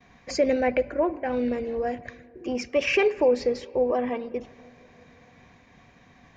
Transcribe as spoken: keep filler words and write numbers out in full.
In the cinematic rope-down maneuver, the special forces overrun the